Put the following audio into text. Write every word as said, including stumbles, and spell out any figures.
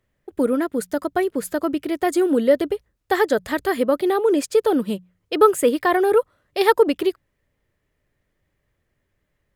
ପୁରୁଣା ପୁସ୍ତକ ପାଇଁ ପୁସ୍ତକ ବିକ୍ରେତା ଯେଉଁ ମୂଲ୍ୟ ଦେବେ, ତାହା ଯଥାର୍ଥ ହେବ କି ନା ମୁଁ ନିଶ୍ଚିତ ନୁହେଁ, ଏବଂ ସେହି କାରଣରୁ ଏହାକୁ ବିକ୍ରି